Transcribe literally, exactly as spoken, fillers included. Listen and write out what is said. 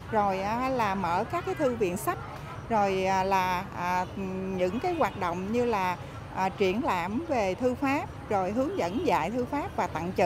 Rồi là mở các cái thư viện sách, rồi là à, những cái hoạt động như là à, triển lãm về thư pháp, rồi hướng dẫn dạy thư pháp và tặng chữ.